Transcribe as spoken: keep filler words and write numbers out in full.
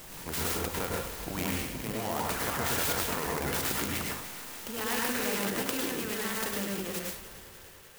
we want our successor program to be. Yeah, I agree. I think you have to